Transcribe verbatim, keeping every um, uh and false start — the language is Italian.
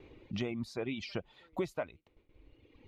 James Risch. Questa lettera